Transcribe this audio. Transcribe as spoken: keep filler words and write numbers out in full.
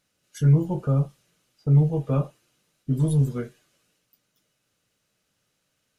Je n'ouvre pas, ça n'ouvre pas, et vous ouvrez.